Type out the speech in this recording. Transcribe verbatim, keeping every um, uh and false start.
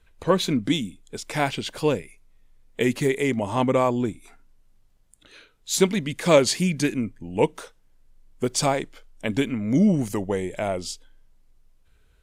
Person B is Cassius Clay, aka Muhammad Ali, simply because he didn't look the type and didn't move the way as